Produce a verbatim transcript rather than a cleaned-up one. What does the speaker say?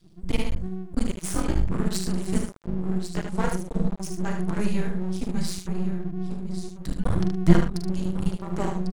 Then, with a solid burst of physical words that was almost like prayer, he was prayer, he was to not doubt gave me about